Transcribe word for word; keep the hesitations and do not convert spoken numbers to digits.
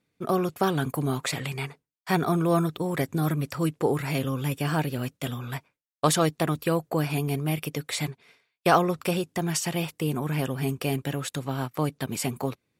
on ollut vallankumouksellinen. Hän on luonut uudet normit huippu-urheilulle ja harjoittelulle, osoittanut joukkuehengen merkityksen ja ollut kehittämässä rehtiin urheiluhenkeen perustuvaa voittamisen kulttuuria.